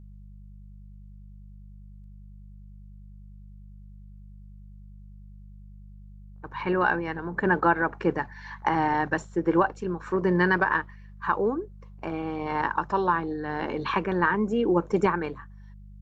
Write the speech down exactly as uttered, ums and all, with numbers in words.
طب حلو قوي، انا ممكن اجرب كده. آه بس دلوقتي المفروض ان انا بقى هقوم آه اطلع ال- الحاجة اللي عندي وابتدي اعملها.